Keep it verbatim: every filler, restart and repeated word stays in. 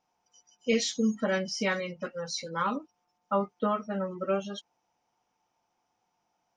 És conferenciant internacional, autor de nombroses publicacions.